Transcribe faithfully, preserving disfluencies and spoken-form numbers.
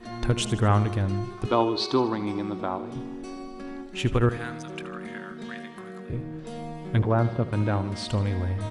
touched the ground again. The bell was still ringing in the valley. She put her hands up to her hair, breathing quickly, and glanced up and down the stony lane.